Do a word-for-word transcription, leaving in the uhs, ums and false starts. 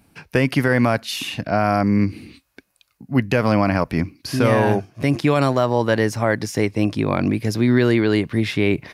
Thank you very much. Um, we definitely want to help you. So yeah, thank you on a level that is hard to say thank you on, because we really, really appreciate